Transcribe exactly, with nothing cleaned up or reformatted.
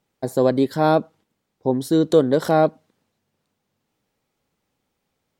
สวัสดีครับผมชื่อต้นเด้อครับ